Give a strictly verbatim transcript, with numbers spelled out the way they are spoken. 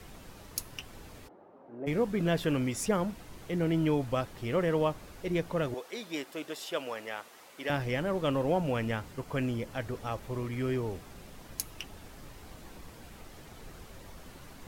Nairobi National Museum ino ni nyumba kirorerwa iria koragwo igitwo indo cia mwanya iraheana rugano rwa mwanya rukoniye andu a bururi uyu.